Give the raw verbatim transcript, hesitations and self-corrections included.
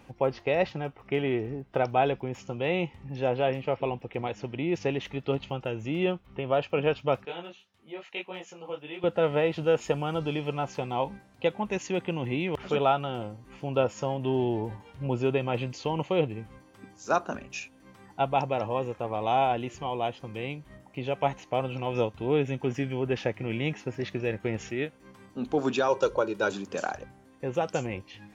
o podcast, né? Porque ele trabalha com isso também. Já já a gente vai falar um pouquinho mais sobre isso. Ele é escritor de fantasia, tem vários projetos bacanas. E eu fiquei conhecendo o Rodrigo através da Semana do Livro Nacional, que aconteceu aqui no Rio. Foi lá na fundação do Museu da Imagem de Som, não foi, Rodrigo? Exatamente. A Bárbara Rosa estava lá, a Alice Maulas também, que já participaram dos novos autores. Inclusive eu vou deixar aqui no link se vocês quiserem conhecer. Um povo de alta qualidade literária. Exatamente.